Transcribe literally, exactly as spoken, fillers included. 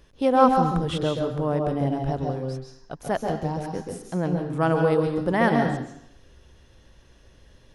He had often pushed over boy banana peddlers, upset their baskets, and then run away with the bananas.